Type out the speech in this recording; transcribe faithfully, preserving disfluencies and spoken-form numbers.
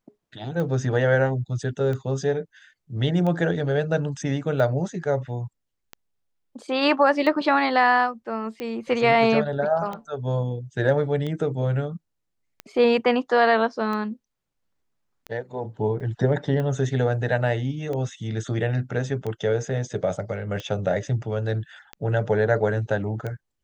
Claro, pues si vaya a ver a un concierto de Hozier, mínimo quiero que me vendan un C D con la música, pues. Sí, pues así lo escuchamos en el auto, sí, Así lo sería escuchaba en el épico. auto, pues. Sería muy bonito, pues, ¿no? Sí, tenéis toda la razón. Eco, po. El tema es que yo no sé si lo venderán ahí o si le subirán el precio porque a veces se pasan con el merchandising, pues venden una polera a cuarenta lucas.